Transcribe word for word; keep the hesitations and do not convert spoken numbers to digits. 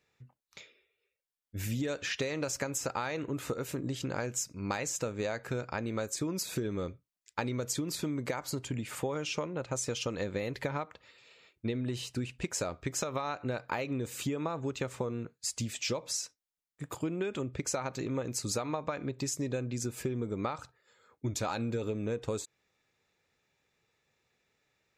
Wir stellen das Ganze ein und veröffentlichen als Meisterwerke Animationsfilme. Animationsfilme gab es natürlich vorher schon, das hast du ja schon erwähnt gehabt, nämlich durch Pixar. Pixar war eine eigene Firma, wurde ja von Steve Jobs gegründet und Pixar hatte immer in Zusammenarbeit mit Disney dann diese Filme gemacht. Unter anderem, ne, Toy